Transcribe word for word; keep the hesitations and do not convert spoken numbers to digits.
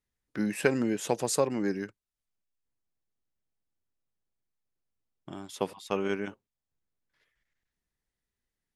Büyüsel mi veriyor? Saf hasar mı veriyor? Ha, saf hasar veriyor.